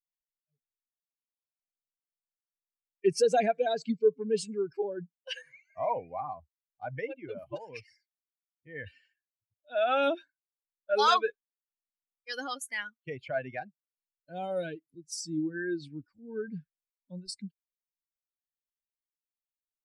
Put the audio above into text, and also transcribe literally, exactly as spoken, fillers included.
It says I have to ask you for permission to record. Oh, wow. I made what you a fuck? host. Here. Uh, I oh, love it. You're the host now. Okay, try it again. All right. Let's see. Where is record on this computer?